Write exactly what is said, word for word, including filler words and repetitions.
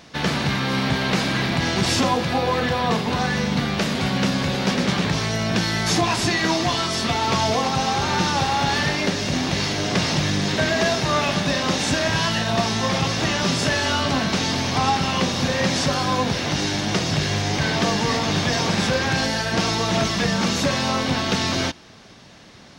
So bored you're to blame. Trust you once my way. Everything's in, everything's in. I don't think so. Everything's in, everything's in.